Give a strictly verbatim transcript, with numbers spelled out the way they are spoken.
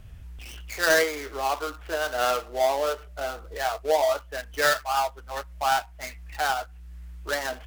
Trey Robertson of Wallace, of, yeah, Wallace, and Jarrett Miles of North Platte Saint Pat's ran